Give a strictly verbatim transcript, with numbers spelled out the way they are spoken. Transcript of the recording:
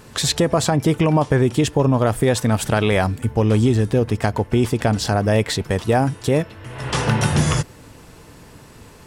ξεσκέπασαν κύκλωμα παιδικής πορνογραφίας στην Αυστραλία. Υπολογίζεται ότι κακοποιήθηκαν σαράντα έξι παιδιά και